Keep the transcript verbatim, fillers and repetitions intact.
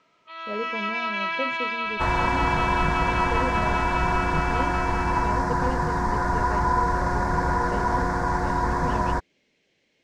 Je suis allée pendant en pleine saison des pluies.